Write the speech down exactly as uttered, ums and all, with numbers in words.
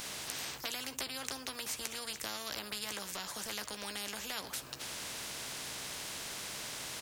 en el interior de un domicilio ubicado en Villa Los Bajos de la comuna de Los Lagos.